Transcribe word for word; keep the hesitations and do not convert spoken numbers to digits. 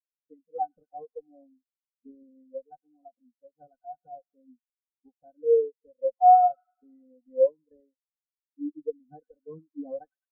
siempre la han tratado como de verla como la princesa de la casa, con buscarle de ropa de, de hombre y, y de mujer, perdón, y ahora